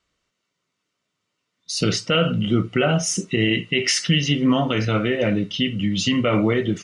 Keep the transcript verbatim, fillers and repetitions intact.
Ce stade de place est exclusivement réservé à l'équipe du Zimbabwe de football.